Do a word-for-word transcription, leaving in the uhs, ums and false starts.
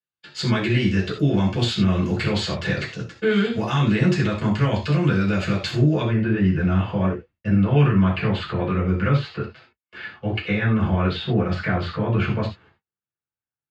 som har glidit ovanpå snön och krossat tältet. Mm. Och anledningen till att man pratar om det är därför att två av individerna har enorma krossskador över bröstet. Och en har svåra skallskador så pass